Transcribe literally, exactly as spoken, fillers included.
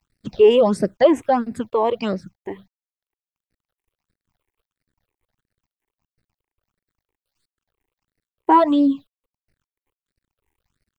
यही हो सकता है इसका आंसर, तो और क्या हो सकता है? पानी।